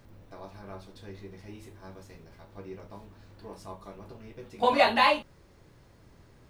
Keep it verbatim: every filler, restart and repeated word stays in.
แต่ว่าทางเราชดเชยคืนแค่ ยี่สิบห้าเปอร์เซ็นต์ นะครับพอดีเราต้องตรวจสอบก่อนว่าตรงนี้เป็นจริงผมอยากได้